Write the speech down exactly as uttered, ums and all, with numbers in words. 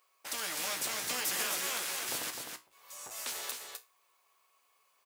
Three, one, two, three, together.